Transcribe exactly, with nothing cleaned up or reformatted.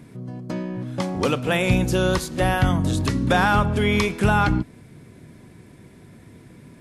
Well, a plane touched down just about three o'clock.